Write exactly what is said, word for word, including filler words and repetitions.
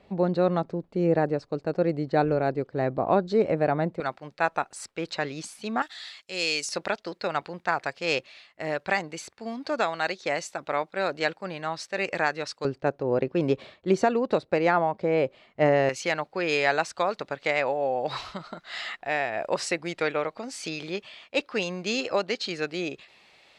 Buongiorno a tutti i radioascoltatori di Giallo Radio Club. Oggi è veramente una puntata specialissima e soprattutto è una puntata che eh, prende spunto da una richiesta proprio di alcuni nostri radioascoltatori. Quindi li saluto, speriamo che eh, siano qui all'ascolto perché ho, eh, ho seguito i loro consigli e quindi ho deciso di